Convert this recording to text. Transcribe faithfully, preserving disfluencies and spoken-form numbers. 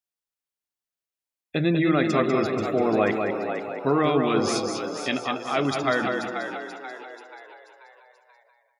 And then you and I talked about this before, like, like Burrow was, and I, I was tired of